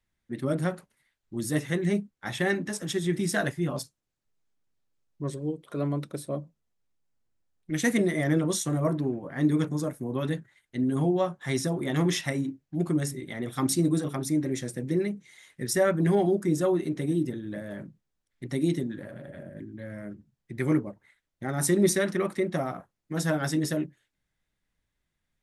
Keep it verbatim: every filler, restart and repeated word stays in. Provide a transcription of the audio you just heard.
بتواجهك وازاي تحلها عشان تسال شات جي بي تي يساعدك فيها اصلا. مظبوط، كلام منطقي صح. انا شايف ان يعني انا بص انا برضو عندي وجهه نظر في الموضوع ده، ان هو هيزود يعني هو مش هي ممكن مس... يعني ال خمسين الجزء ال خمسين ده مش هيستبدلني، بسبب ان هو ممكن يزود انتاجيه ال... انتاجيه ال... ال... الديفلوبر. يعني على سبيل المثال دلوقتي انت مثلا على سبيل المثال